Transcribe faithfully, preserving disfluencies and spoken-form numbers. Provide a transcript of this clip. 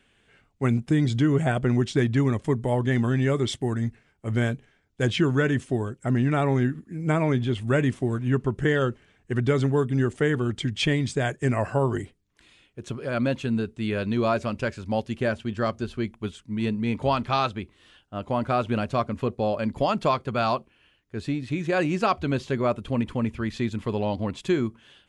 when things do happen, which they do in a football game or any other sporting event, that you're ready for it. I mean, you're not only not only just ready for it, you're prepared, if it doesn't work in your favor, to change that in a hurry. It's a, I mentioned that the uh, new Eyes on Texas multicast we dropped this week was me and me and Quan Cosby. Uh, Quan Cosby and I talking football, and Quan talked about, because he's he's got, he's optimistic about the twenty twenty-three season for the Longhorns too.